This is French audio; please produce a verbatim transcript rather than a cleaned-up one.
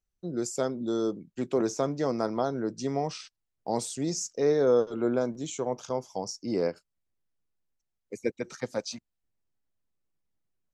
le, sam le, plutôt le samedi en Allemagne, le dimanche en Suisse et euh, le lundi, je suis rentré en France hier. Et c'était très fatigant.